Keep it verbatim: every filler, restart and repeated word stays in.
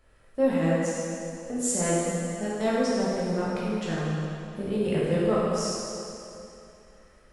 their heads, and said that there was nothing about King John in any of their books.